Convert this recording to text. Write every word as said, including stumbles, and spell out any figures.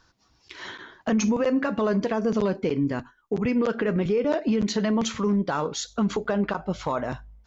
Ens movem cap a l'entrada de la tenda, obrim la cremallera i encenem els frontals, enfocant cap a fora.